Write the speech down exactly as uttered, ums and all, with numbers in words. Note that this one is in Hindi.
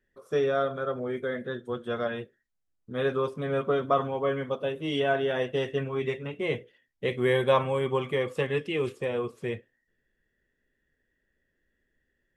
से यार मेरा मूवी का इंटरेस्ट बहुत जगा है। मेरे दोस्त ने मेरे को एक बार मोबाइल में बताई थी यार, ये ऐसे ऐसे मूवी देखने के। एक वेगा मूवी बोल के वेबसाइट रहती है, उससे उससे